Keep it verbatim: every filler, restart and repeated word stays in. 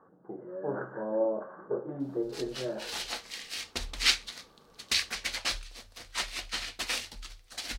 Yeah, for, for intentions lah.